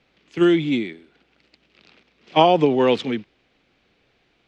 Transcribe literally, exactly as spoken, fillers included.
through you. All the world's going to be